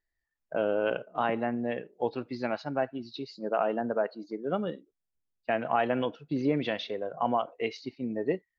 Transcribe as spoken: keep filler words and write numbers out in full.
Ee, ailenle oturup izlemezsen belki izleyeceksin ya da ailen de belki izleyebilir ama yani ailenle oturup izleyemeyeceğin şeyler. Ama H D filmleri